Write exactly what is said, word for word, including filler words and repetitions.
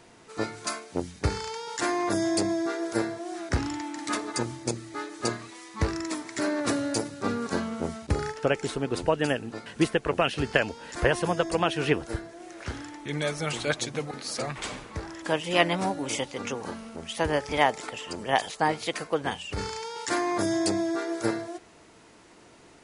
Rekli su mi, gospodine, vi ste promašili temu. Pa ja sam onda promašio život. I ne znam šta će da budu sam. Kaže, ja ne mogu više te čuvam. Šta da ti radi, kaže, snađi se kako znaš.